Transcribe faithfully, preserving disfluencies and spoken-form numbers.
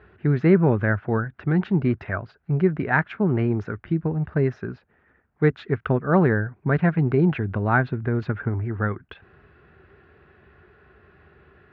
He was able, therefore, to mention details and give the actual names of people and places, which, if told earlier, might have endangered the lives of those of whom he wrote.